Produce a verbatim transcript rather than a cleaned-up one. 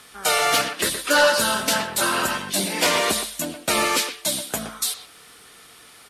It blows on my body.